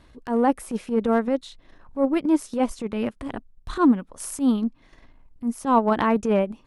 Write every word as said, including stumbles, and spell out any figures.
Alexey Fyodorovitch were witness yesterday of that abominable scene, and saw what I did.